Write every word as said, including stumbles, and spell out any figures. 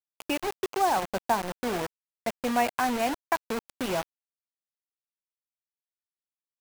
Ceir wedi gweld o dan y dŵr, felly mae angen cadw trio.